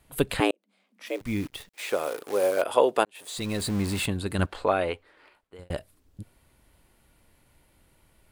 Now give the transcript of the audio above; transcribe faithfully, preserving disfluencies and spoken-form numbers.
the Kane tribute show where a whole bunch of singers and musicians are going to play their